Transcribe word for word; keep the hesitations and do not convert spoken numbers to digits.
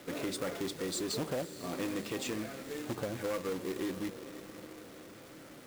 a case-by-case basis. Okay. Uh, in the kitchen. Okay. However, it, it, we